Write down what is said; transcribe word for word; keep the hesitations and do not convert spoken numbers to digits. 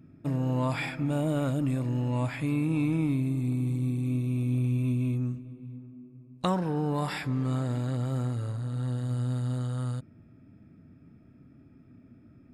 الرحمن الرحيم الرحمن